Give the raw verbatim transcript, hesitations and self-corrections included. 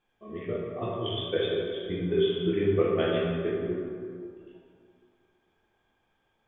Enquanto altres espècies extintes podrien pertànyer a aquest grup.